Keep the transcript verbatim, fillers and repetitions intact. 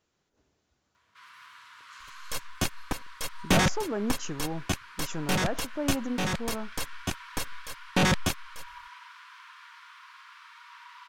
Да особо ничего. Еще на дачу поедем скоро.